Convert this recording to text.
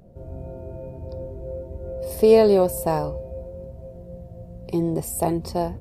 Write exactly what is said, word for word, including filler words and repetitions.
Feel yourself in the center